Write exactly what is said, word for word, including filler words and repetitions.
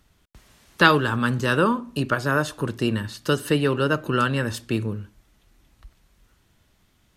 Taula, menjador i pesades cortines, tot feia olor de colònia d'espígol.